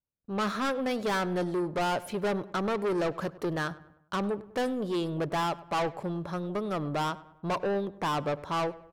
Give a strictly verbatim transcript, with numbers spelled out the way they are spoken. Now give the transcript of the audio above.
ꯃꯍꯥꯛꯅ ꯌꯥꯝꯅ ꯂꯨꯕ ꯐꯤꯚꯝ ꯑꯃꯕꯨ ꯂꯧꯈꯠꯇꯨꯅ ꯑꯃꯨꯛꯇꯪ ꯌꯦꯡꯕꯗ ꯄꯥꯎꯈꯨꯝ ꯐꯪꯕ ꯉꯝꯕ ꯃꯑꯣꯡ ꯇꯥꯕ ꯐꯥꯎ